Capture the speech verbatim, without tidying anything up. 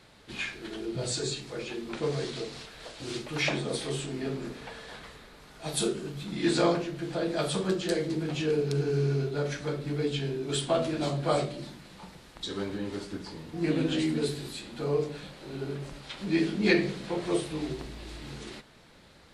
na sesji październikowej, to tu się zastosujemy. A co, zachodzi pytanie, a co będzie, jak nie będzie, na przykład nie będzie, rozpadnie nam parking? Nie będzie inwestycji. Nie będzie inwestycji. To nie, nie po prostu